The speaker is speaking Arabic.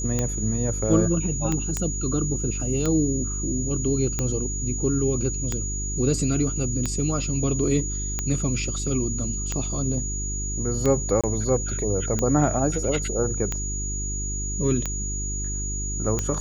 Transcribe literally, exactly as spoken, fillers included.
مية في المية ف كل واحد بقى على حسب تجاربه في الحياة وف- وبرضه وجهة نظره، دي كل وجهة نظره. وده سيناريو احنا بنرسمه عشان برضه ايه، نفهم الشخصية اللي قدامنا، صح ولا ايه؟ بالظبط اه بالظبط كده. طب انا عايز اسألك سؤال كده. قولي. لو شخص